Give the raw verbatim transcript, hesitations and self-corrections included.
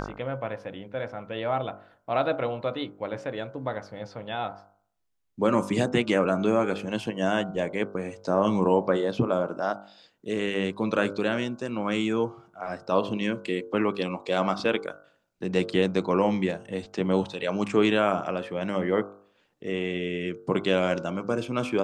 Así que me parecería interesante llevarla. Ahora te pregunto a ti, ¿cuáles serían tus vacaciones soñadas? Bueno, fíjate que hablando de vacaciones soñadas, ya que pues he estado en Europa y eso, la verdad, eh, contradictoriamente no he ido a Estados Unidos, que es pues lo que nos queda más cerca, desde aquí desde Colombia. Este, me gustaría mucho ir a, a la ciudad de Nueva York, eh, porque la verdad me parece una ciudad